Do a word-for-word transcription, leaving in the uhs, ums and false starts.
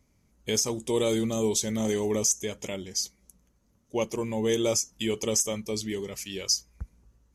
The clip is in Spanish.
Es autora de una docena de obras teatrales, cuatro novelas y otras tantas biografías.